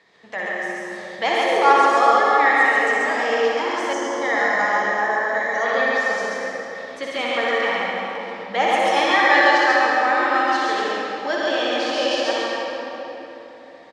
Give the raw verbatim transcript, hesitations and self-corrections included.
thirties. Bessie lost both her parents at a tender age and was taken care of by her, her elder sister to tend for the family. Bessie and her brother started performing on the street with the initiation of